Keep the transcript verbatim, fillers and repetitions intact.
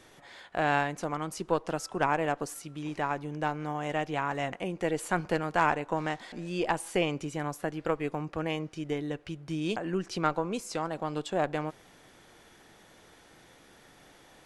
Eh, insomma, non si può trascurare la possibilità di un danno erariale. È interessante notare come gli assenti siano stati proprio i componenti del P D, l'ultima commissione, quando cioè abbiamo